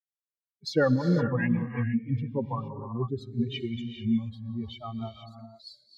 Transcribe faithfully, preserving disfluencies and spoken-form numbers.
The ceremonial branding is an integral part of the religious initiation in most Vishana sects.